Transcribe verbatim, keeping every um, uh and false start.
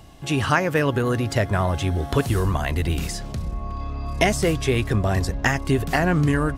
G high availability technology will put your mind at ease. S H A combines an active and a mirrored